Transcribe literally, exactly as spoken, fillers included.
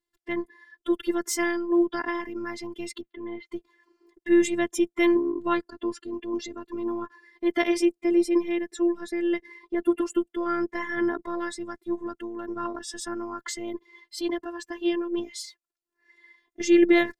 tutkivat sään luuta äärimmäisen keskittyneesti. Pyysivät sitten, vaikka tuskin tunsivat minua, että esittelisin heidät sulhaselle, ja tutustuttuaan tähän palasivat juhlatuulen vallassa sanoakseen, siinäpä vasta hieno mies. Gilbert